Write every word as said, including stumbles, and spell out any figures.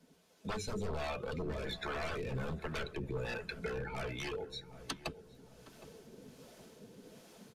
This has allowed otherwise dry and unproductive land to bear high yields.